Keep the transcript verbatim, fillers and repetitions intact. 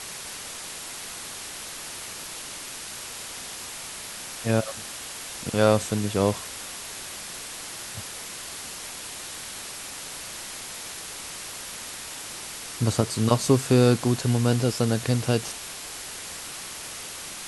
Ja, ja, finde ich auch. Was hast du noch so für gute Momente aus deiner Kindheit?